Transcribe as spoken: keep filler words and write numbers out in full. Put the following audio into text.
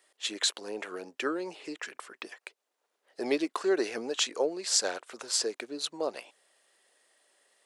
she explained her enduring hatred for Dick, and made it clear to him that she only sat for the sake of his money.